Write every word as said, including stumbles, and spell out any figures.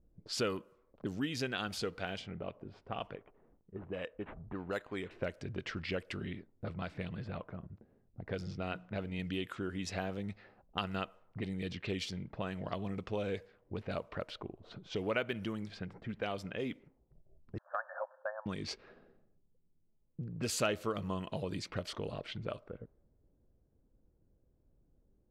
So the reason I'm so passionate about this topic is that it directly affected the trajectory of my family's outcome. My cousin's not having the N B A career he's having. I'm not getting the education and playing where I wanted to play without prep schools. So what I've been doing since two thousand eight is trying to help families decipher among all these prep school options out there.